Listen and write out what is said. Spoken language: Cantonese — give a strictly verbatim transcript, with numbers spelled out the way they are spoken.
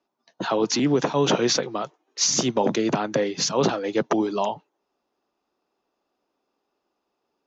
猴子會偷取食物，肆無忌憚地搜查你嘅背囊